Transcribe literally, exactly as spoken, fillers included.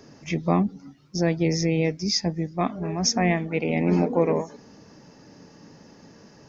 Djibouti zageze Addis Abeba mu masaha ya mbere ya nimugoroba